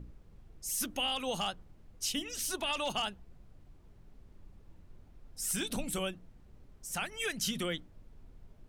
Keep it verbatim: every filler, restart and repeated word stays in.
十八罗汉，秦十八罗汉，司通顺，三元骑队，